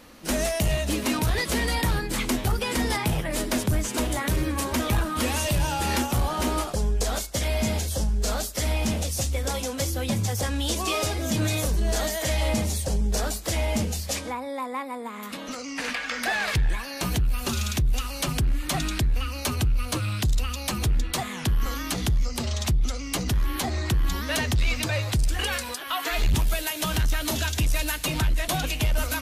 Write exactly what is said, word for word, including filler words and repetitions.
If you wanna turn it on, go get a lighter, después bailamos. Yeah, yeah. Oh, un, dos, tres, un, dos, tres. Si te doy un beso ya estás a mis pies. Dime un, dos, tres, un, dos, tres. La, la, la, la, la.